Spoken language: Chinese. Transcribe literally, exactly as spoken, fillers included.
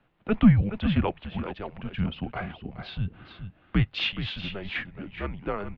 但对于我们这些老百姓来讲，我们就觉得说，哎，我们是被歧视的那一群人。那你当然